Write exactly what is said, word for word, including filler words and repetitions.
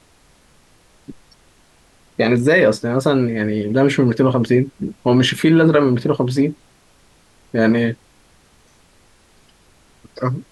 يعني ازاي اصلا مثلا، يعني ده مش من مئتين وخمسين؟ هو مش الفيل الازرق من مئتين وخمسين؟ يعني